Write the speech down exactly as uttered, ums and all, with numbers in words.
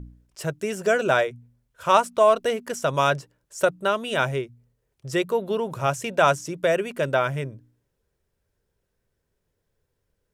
छत्तीसगढ़ लाइ ख़ासि तौर ते हिक समाज सतनामी आहे, जेको गुरु घासीदास जी पैरवी कंदा आहिनि।